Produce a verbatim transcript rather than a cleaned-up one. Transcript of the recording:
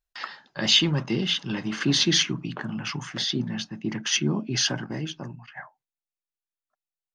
Així mateix, l'edifici s'hi ubiquen les oficines de direcció i serveis del museu.